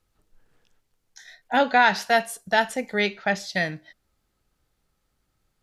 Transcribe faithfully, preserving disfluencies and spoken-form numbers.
Oh gosh, that's that's a great question.